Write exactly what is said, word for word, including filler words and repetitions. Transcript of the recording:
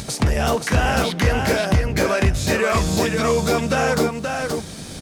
Сны алкаш, Генка, говорит Серег, будь другом, даром, даром.